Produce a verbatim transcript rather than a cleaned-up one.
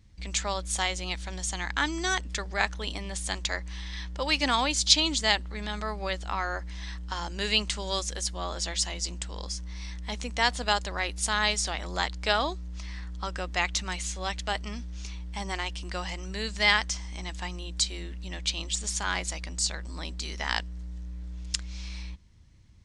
controlled sizing it from the center. I'm not directly in the center, but we can always change that, remember, with our uh, moving tools as well as our sizing tools. I think that's about the right size, so I let go. I'll go back to my select button, and then I can go ahead and move that, and if I need to, you know, change the size, I can certainly do that.